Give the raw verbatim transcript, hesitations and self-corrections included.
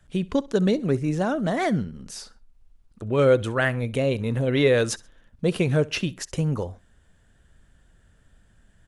He put them in with his own hands." The words rang again in her ears, making her cheeks tingle.